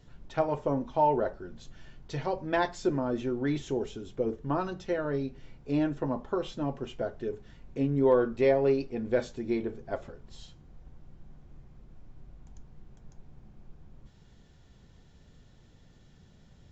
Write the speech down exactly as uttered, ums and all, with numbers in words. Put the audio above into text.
telephone call records to help maximize your resources, both monetary and from a personnel perspective, in your daily investigative efforts.